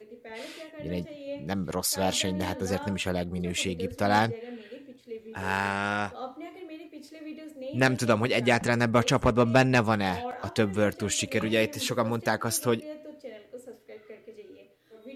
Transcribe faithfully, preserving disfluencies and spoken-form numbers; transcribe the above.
egy nem rossz verseny, de hát azért nem is a legminőségibb talán. Uh, nem tudom, hogy egyáltalán ebben a csapatban benne van-e a több World Tour siker. Ugye itt sokan mondták azt, hogy